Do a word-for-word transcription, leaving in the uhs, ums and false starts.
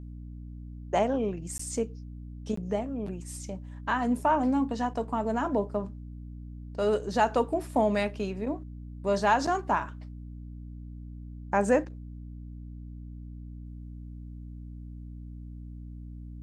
Delícia, que delícia. Ah, não fala não, que eu já tô com água na boca. Tô- já tô com fome aqui, viu? Vou já jantar. Fazer